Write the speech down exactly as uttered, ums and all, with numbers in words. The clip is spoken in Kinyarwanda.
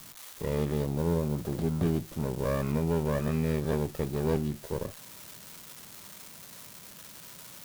bahereye muri uwo mudugudu bituma abantu babana neza bakajya babikora.